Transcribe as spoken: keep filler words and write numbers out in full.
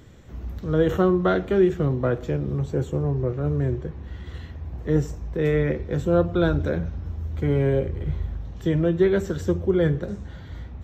La Dieffenbachia, Dieffenbachia, no sé su nombre realmente. Este es una planta que, si no llega a ser suculenta,